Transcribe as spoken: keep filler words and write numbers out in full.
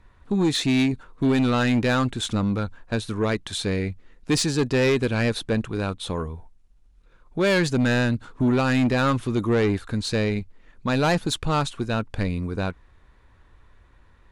Who is he who in lying down to slumber has the right to say, "This is a day that I have spent without sorrow"? Where is the man who lying down for the grave can say, "My life has passed without pain, without